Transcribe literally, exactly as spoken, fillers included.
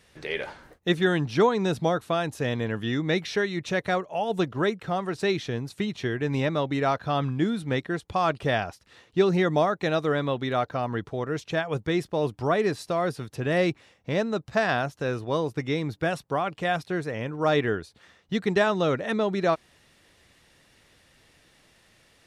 data. If you're enjoying this Mark Feinsand interview, make sure you check out all the great conversations featured in the M L B dot com Newsmakers podcast. You'll hear Mark and other M L B dot com reporters chat with baseball's brightest stars of today and the past, as well as the game's best broadcasters and writers. You can download M L B dot com